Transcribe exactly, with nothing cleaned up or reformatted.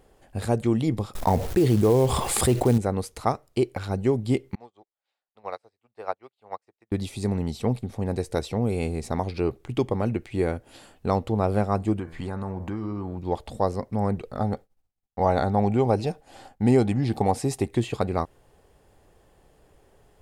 Radio Libre en Périgord, Frequenza Nostra et Radio Gay Mozo. Donc voilà, ça c'est toutes des radios qui ont accepté de diffuser mon émission, qui me font une attestation et ça marche de, plutôt pas mal depuis... Euh, là on tourne à vingt radios depuis un an ou deux, ou voire trois ans, non, un, un, ouais, un an ou deux on va dire. Mais au début j'ai commencé, c'était que sur Radio Largue.